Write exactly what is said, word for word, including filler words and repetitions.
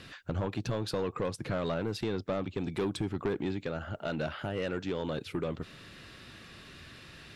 and honky tonks all across the Carolinas. He and his band became the go-to for great music and a, and a high energy all night throwdown.